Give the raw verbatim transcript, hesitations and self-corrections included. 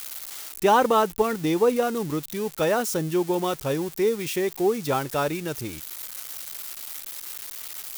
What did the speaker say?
ત્યારબાદ પણ દેવૈઆનું મૃત્યુ કયા સંજોગોમાં થયું તે વિશે કોઈ જાણકારી નથી.